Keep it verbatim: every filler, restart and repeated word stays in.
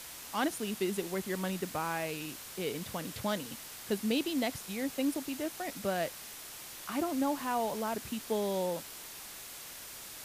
honestly, is it worth your money to buy it in twenty twenty? Because maybe next year things will be different, but I don't know how a lot of people